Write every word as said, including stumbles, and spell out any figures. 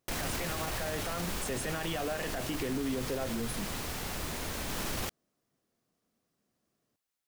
Azken hamarkadetan zezenari adarretatik heldu diotela diozu.